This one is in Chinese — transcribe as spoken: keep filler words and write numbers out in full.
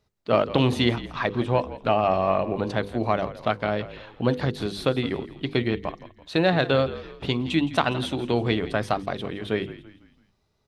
的东西还不错，呃，我们才孵化了大概我们开始设立有一个月吧，现在它的平均战数都会有在三百左右，所以